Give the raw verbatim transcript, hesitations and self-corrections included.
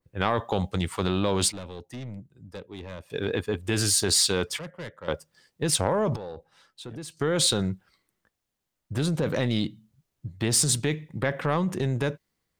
in our company for the lowest level team that we have, if, if this is his uh, track record, it's horrible. So this person doesn't have any business big background in that